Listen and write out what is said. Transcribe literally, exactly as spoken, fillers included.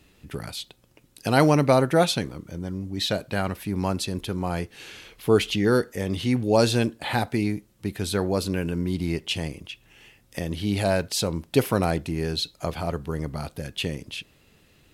addressed. And I went about addressing them. And then we sat down a few months into my first year, and he wasn't happy because there wasn't an immediate change. And he had some different ideas of how to bring about that change.